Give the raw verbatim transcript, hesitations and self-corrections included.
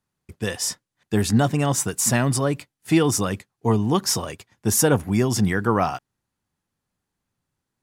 like this. There's nothing else that sounds like, feels like, or looks like the set of wheels in your garage.